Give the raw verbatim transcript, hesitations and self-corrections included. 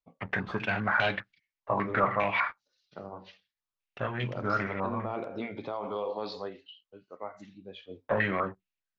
انت نسيت اهم حاجه، طبيب جراح. اه. طبيب بس الفيلم بقى جراح. القديم بتاعه اللي هو وهو صغير، الجراح دي جديدة شوية. ايوه ايوه.